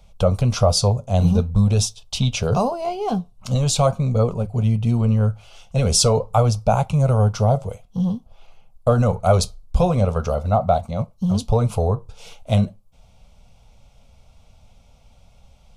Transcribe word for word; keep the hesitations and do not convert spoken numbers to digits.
Duncan Trussell and mm-hmm. the Buddhist teacher. Oh, yeah, yeah. And he was talking about, like, what do you do when you're... Anyway, so I was backing out of our driveway. Mm-hmm. Or no, I was pulling out of our driveway, not backing out. Mm-hmm. I was pulling forward. And